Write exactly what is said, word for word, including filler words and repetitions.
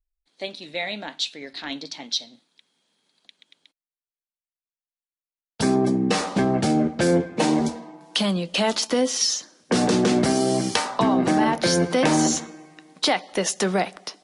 Thank you very much for your kind attention. Can you catch this? Or match this? Check this direct.